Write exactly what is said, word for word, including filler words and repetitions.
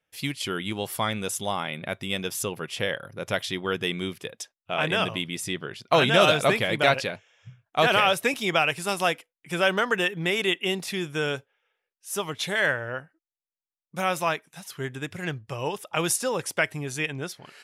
future, you will find this line at the end of Silver Chair. That's actually where they moved it uh, I know. in the B B C version. Oh, I you know, know that? Okay, gotcha. Okay. Yeah, no, I was thinking about it because I was like, because I remembered it made it into the Silver Chair, but I was like, that's weird. Did they put it in both? I was still expecting to see it in this one.